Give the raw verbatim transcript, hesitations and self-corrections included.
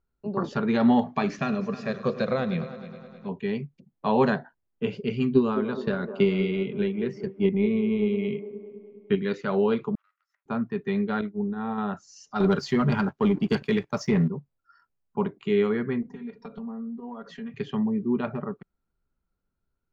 por ser, digamos, paisano, por ser coterráneo, ¿ok? Ahora, es, es indudable, o sea, que la iglesia tiene, la iglesia o él como representante tenga algunas adversiones a las políticas que él está haciendo, porque obviamente él está tomando acciones que son muy duras de repente